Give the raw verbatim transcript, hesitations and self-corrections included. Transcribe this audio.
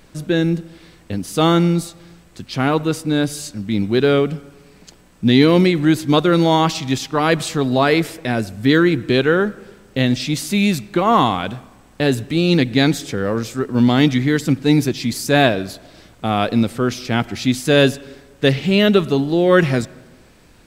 husband and sons, to childlessness and being widowed. Naomi, Ruth's mother-in-law, she describes her life as very bitter, and she sees God as being against her. I'll just r- remind you, here are some things that she says uh, in the first chapter. She says, "The hand of the Lord has